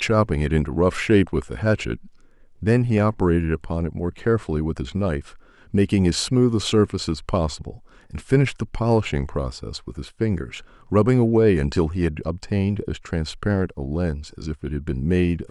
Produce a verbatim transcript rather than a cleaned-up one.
chopping it into rough shape with the hatchet. Then he operated upon it more carefully with his knife, making as smooth a surface as possible, and finished the polishing process with his fingers, rubbing away until he had obtained as transparent a lens as if it had been made